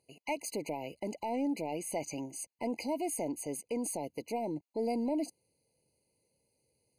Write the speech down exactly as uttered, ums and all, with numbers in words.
extra dry and iron dry settings, and clever sensors inside the drum will then monitor